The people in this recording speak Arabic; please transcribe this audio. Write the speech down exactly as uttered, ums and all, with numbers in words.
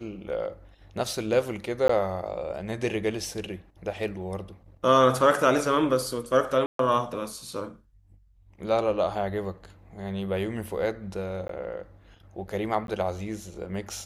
ال- نفس الليفل كده. نادي الرجال السري ده حلو برضه. اه انا اتفرجت عليه زمان بس اتفرجت عليه مرة واحدة بس الصراحة. لا لا لا، هيعجبك. يعني بيومي فؤاد آه، وكريم عبد العزيز ميكس